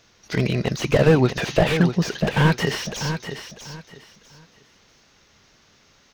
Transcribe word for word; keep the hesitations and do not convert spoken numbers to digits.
bringing them together with professionals and artists.